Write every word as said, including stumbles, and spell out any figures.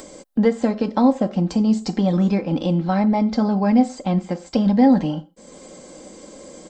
The circuit also continues to be a leader in environmental awareness and sustainability.